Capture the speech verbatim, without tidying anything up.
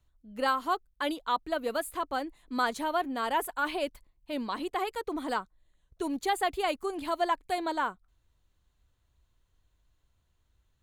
ग्राहक आणि आपलं व्यवस्थापन माझ्यावर नाराज आहेत हे माहीत आहे का तुम्हाला? तुमच्यासाठी ऐकून घ्यावं लागतंय मला.